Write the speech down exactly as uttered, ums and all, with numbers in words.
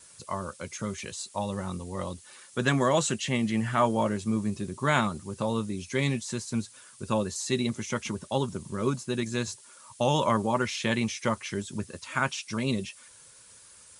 are atrocious all around the world. But then we're also changing how water is moving through the ground with all of these drainage systems, with all this city infrastructure, with all of the roads that exist, all our water shedding structures with attached drainage